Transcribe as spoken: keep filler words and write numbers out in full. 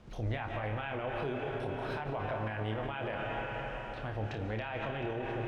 ผมอยากไปมากแล้วคือผมคาดหวังกับงานนี้มากๆเลยทำไมผมถึงไม่ได้ก็ไม่รู้